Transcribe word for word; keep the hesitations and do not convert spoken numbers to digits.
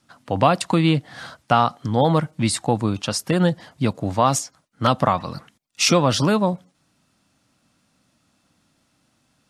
по батькові та номер військової частини, в яку вас направили. Що важливо,